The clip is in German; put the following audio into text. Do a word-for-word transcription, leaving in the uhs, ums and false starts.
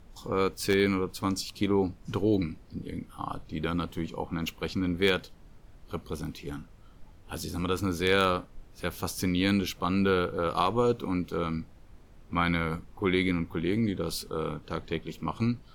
äh, zehn oder zwanzig Kilo Drogen in irgendeiner Art, die dann natürlich auch einen entsprechenden Wert repräsentieren. Also ich sag mal, das ist eine sehr, sehr faszinierende, spannende äh, Arbeit und ähm, meine Kolleginnen und Kollegen, die das äh, tagtäglich machen,